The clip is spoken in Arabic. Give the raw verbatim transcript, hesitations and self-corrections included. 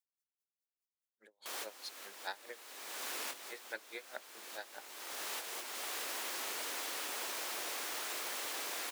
اللي هو خلاص أنت عارف جسمك بيحرق وأنت